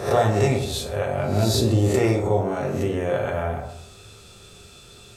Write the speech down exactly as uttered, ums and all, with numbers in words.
kleine dingetjes. Uh, mensen die je tegenkomen, die je uh,